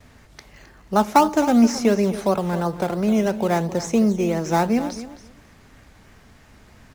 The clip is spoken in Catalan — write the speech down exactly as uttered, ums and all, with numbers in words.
La falta d'emissió d'informe en el termini de quaranta-cinc dies hàbils